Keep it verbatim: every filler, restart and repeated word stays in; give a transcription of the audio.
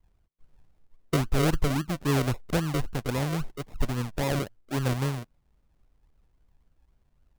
El poder político de los condes catalanes experimentaba un aumento.